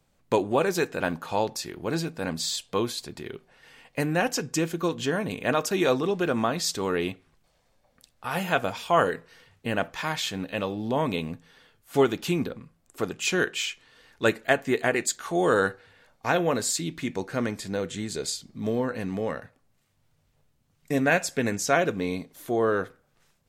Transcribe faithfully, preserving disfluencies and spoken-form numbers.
But what is it that I'm called to? What is it that I'm supposed to do? And that's a difficult journey. And I'll tell you a little bit of my story. I have a heart and a passion and a longing for the kingdom, for the church. Like at the at its core, I want to see people coming to know Jesus more and more. And that's been inside of me for